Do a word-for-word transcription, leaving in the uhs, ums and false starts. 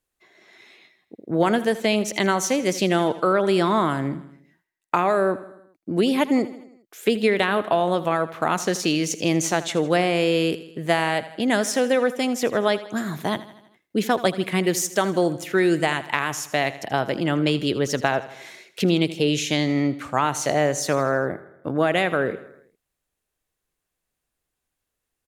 One of the things, and I'll say this, you know, early on, our we hadn't figured out all of our processes in such a way that, you know, so there were things that were like, wow, that we felt like we kind of stumbled through that aspect of it. You know, maybe it was about communication process or whatever.